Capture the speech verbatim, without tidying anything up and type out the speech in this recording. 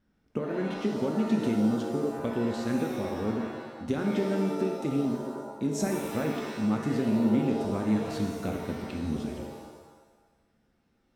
tournament के गोडनिकी game मजको बतौर centre forward ध्यानचंदन ते तिहिंद इनसाइड राइट माथी जन मिलित वारिया असल कारकर्दगी मुजर